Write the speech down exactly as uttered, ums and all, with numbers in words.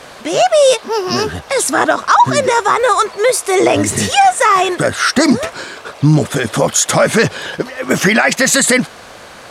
Baby, es war doch auch in der Wanne und müsste längst hier sein. Das stimmt. Muffelfurzteufel. Vielleicht ist es den